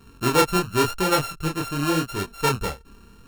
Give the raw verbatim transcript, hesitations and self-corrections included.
এবছর জ্যৈষ্ঠ মাস থেকে শুরু হয়েছে ক্যাম্পাস।